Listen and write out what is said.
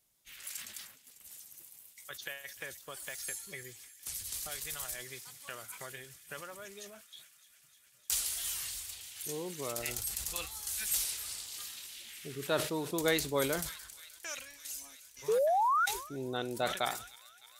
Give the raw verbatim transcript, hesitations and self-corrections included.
Pode backstep, pode backstep, exit. Oh, exit não, é exit. Trava, pode. Trava, trava, exit, trava. Oba. Guitar two, two guys boiler. Nandaka.